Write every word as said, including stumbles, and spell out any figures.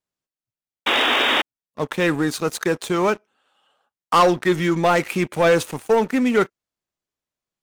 Okay, Reese, let's get to it. I'll give you my key players for full. Give me your